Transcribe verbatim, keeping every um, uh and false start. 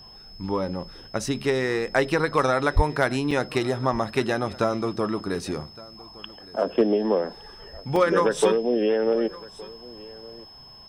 Bueno, así que hay que recordarla con cariño a aquellas mamás que ya no están, doctor Lucrecio. Así mismo. Bueno, recuerdo so... muy bien, ¿no?